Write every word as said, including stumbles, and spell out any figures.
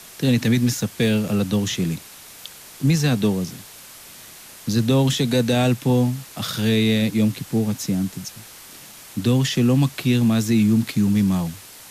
תראה, אני תמיד מספר על הדור שלי. מי זה הדור הזה? זה דור שגדל פה אחרי יום כיפור, את ציינת את זה. דור שלא מכיר מה זה איום קיומי מהו.